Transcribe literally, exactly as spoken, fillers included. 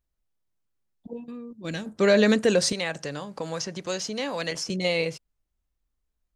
Mm, Bueno, probablemente los cine arte, ¿no? Como ese tipo de cine o en el cine.